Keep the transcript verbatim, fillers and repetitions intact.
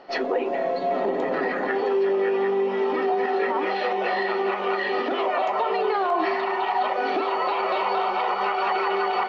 Too late.